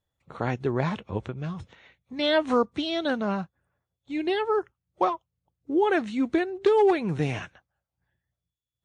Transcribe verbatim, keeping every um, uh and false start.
cried the Rat, open-mouthed. "Never been in a... You never... Well, what have you been doing, then?"